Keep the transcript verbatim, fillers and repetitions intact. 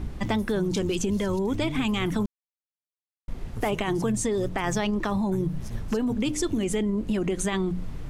tăng cường chuẩn bị chiến đấu Tết hai không tại cảng quân sự Tả Doanh Cao Hùng với mục đích giúp người dân hiểu được rằng